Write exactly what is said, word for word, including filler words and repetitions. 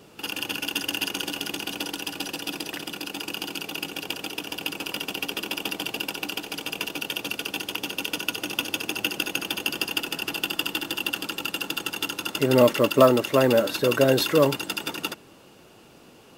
Even after I've blown the flame out, it's still going strong.